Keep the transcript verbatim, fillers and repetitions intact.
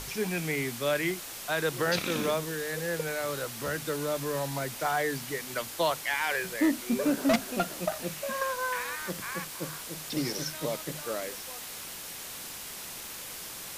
Listen to me, buddy. I'd have burnt the rubber in it, and then I would have burnt the rubber on my tires getting the fuck out of there, dude. Jesus fucking Christ.